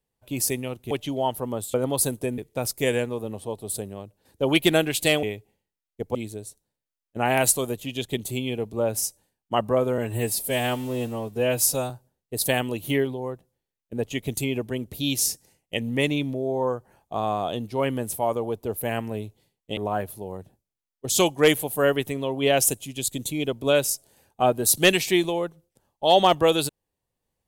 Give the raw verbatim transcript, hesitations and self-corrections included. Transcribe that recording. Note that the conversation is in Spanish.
aquí, Señor, que what you want from us, podemos entender, estás queriendo de nosotros, Señor. That we can understand que, que Jesus. And I ask, Lord, that you just continue to bless my brother and his family in Odessa, his family here, Lord, and that you continue to bring peace and many more uh, enjoyments, Father, with their family in life, Lord. We're so grateful for everything, Lord. We ask that you just continue to bless uh, this ministry, Lord. All my brothers